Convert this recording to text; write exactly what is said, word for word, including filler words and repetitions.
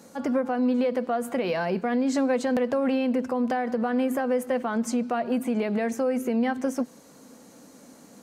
Ati për familjet e pastreja, i pranishëm ka qenë drejtori Orientit Kombëtar të banesave Stefan Çipa, i cili e vlerësoi si mjaft të